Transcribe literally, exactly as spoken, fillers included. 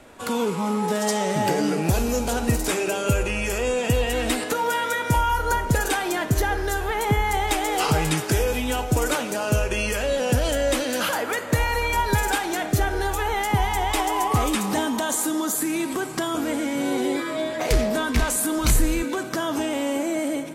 तू हुंदे दिल मन दा नी तेरा अड़िए तू एवें मार लटराइयां चल वे हाय नी तेरियां पढ़ाइयां अड़िए हाय वे तेरियां लड़ाइयां चल वे ऐदां दस मुसीबतां वे ऐदां दस मुसीबतां वे